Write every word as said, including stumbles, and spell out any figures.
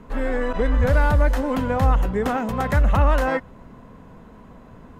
من غير ما اكون لوحدي مهما كان حواليا.